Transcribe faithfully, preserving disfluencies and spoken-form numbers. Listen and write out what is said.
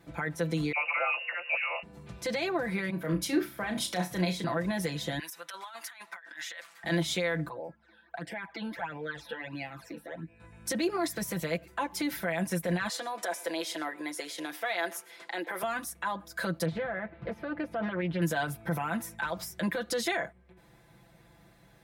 parts of the year. Today we're hearing from two French destination organizations with a long-time partnership and a shared goal, attracting travelers during the off-season. To be more specific, Actu France is the national destination organization of France, and Provence-Alpes-Côte d'Azur is focused on the regions of Provence, Alps, and Côte d'Azur.